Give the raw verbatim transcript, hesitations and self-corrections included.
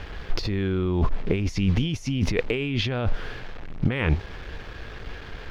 to A C D C to Asia. Man,